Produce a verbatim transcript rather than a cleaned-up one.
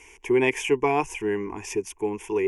To an extra bathroom, I said scornfully.